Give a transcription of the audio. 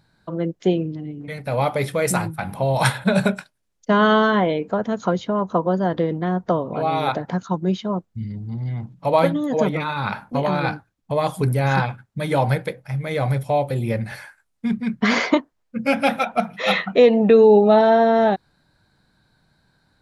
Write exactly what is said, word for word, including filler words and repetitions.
ความเป็นจริงอะไรเงี้ยเพียงแต่ว่าไปช่วยอืมสานฝันพ่อ ใช่ก็ถ้าเขาชอบเขาก็จะเดินหน้าต่อเพราะว่าอะไรเงี้ยแต่ถ้าเขาไม่ชอบอืมเพราะว่าก็น่าจะแบบเพราะว่าย่าเพราะว่าไม่เอาเลยเพราะว่าคุณย่าค่ะ ไม่ยอมให้ไปไม่ยอมให้พ่อไปเรียน เอ็นดูมาก